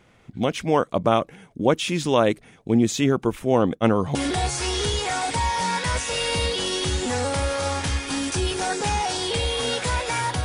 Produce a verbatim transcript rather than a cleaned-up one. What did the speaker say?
much more about what she's like when you see her perform on her home.